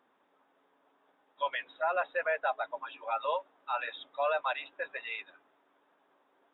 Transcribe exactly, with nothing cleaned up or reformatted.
Començà la seva etapa com a jugador a l'Escola Maristes de Lleida.